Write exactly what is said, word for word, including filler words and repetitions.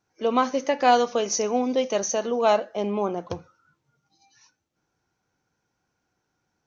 Lo más destacado fue el segundo y tercer lugar en Mónaco.